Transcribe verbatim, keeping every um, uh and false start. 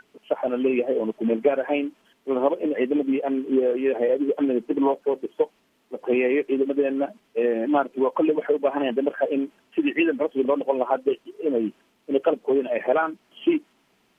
saxana leeyahay oona kumeel gaar ahayn la rabo in ciidamadii iyo hay-adihii amniga dib loo soo dhiso la tayeeyo ciidamadeena maaragtay waa kolley waxay u baahanayaan de marka in sidii ciidan rasmi loo noqon lahaa de inay inay qalabkoodina ay helaan si